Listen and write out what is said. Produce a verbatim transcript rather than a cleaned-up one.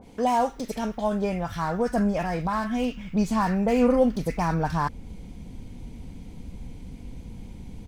แล้วกิจกรรมตอนเย็นล่ะคะว่าจะมีอะไรบ้างให้ดิฉันได้ร่วมกิจกรรมล่ะคะ